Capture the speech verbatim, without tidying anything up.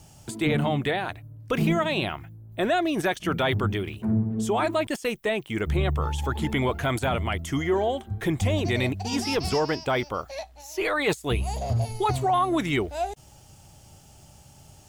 stay-at-home dad. But here I am, and that means extra diaper duty. So I'd like to say thank you to Pampers for keeping what comes out of my two-year-old contained in an easy absorbent diaper. Seriously, what's wrong with you?